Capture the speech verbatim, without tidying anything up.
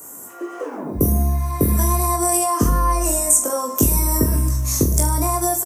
Whenever your heart is broken, don't ever